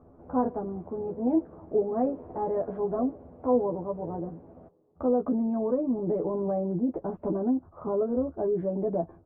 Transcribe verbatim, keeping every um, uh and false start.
Картаның көмегімен оңай әрі жылдам тауып алуға болады. Қала күніне орай мұндай онлайн гид Астананың халықаралық әуежайында да